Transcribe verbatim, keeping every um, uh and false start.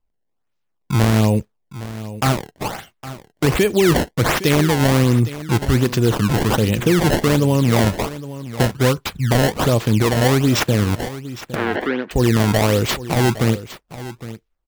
Now, I, if it was a standalone, before we get to this in just a second, if it was a standalone wallet that worked by itself and did all of these things, three hundred forty-nine dollars, I would think